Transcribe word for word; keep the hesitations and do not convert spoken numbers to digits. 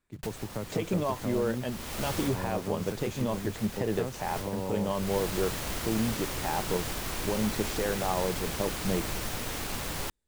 Taking off your, and not that you have one, but taking off your competitive cap and putting on more of your collegiate cap of wanting to share knowledge and help make